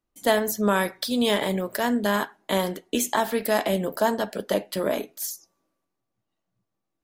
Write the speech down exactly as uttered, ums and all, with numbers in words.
These stamps mark Kenya and Uganda and East Africa and Uganda protectorates.